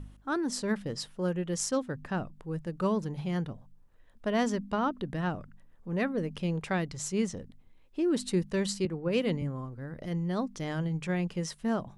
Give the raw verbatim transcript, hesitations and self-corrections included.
On the surface floated a silver cup with a golden handle, but as it bobbed about, whenever the king tried to seize it, he was too thirsty to wait any longer and knelt down and drank his fill.